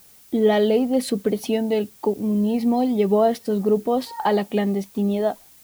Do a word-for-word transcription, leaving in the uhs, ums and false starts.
La ley de supresión del comunismo llevó a estos grupos a la clandestinidad.